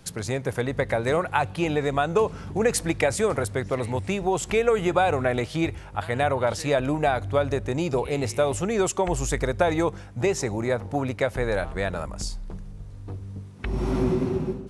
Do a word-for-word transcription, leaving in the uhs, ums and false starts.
Expresidente Felipe Calderón, a quien le demandó una explicación respecto a los motivos que lo llevaron a elegir a Genaro García Luna, actual detenido en Estados Unidos, como su secretario de Seguridad Pública Federal. Vean nada más.